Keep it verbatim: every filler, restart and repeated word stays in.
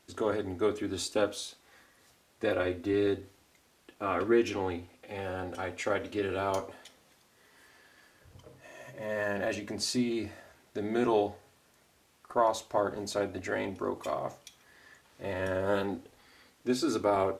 is go ahead and go through the steps that I did uh, originally, and I tried to get it out. And as you can see, the middle cross part inside the drain broke off, and this is about